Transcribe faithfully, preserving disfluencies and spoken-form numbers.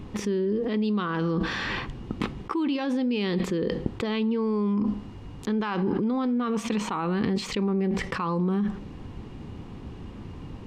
animado. Curiosamente, tenho andado, não ando nada estressada, ando extremamente calma.